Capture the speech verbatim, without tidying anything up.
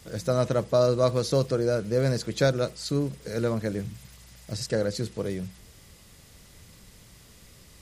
están atrapados bajo su autoridad, deben escuchar la, su, el Evangelio. Así es que agradecidos por ello.